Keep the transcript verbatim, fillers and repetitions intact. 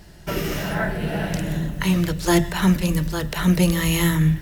I am the blood pumping, the blood pumping I am.